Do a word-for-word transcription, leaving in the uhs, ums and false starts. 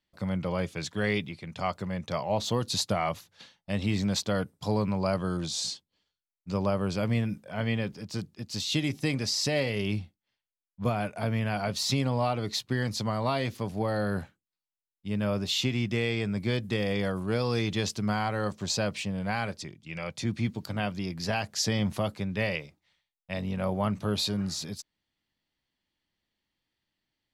them into Life is Great. You can talk him into all sorts of stuff, and he's going to start pulling the levers. The levers. I mean, I mean, it, it's a it's a shitty thing to say, but I mean, I, I've seen a lot of experience in my life of where, you know, the shitty day and the good day are really just a matter of perception and attitude. You know, two people can have the exact same fucking day, and you know, one person's it's.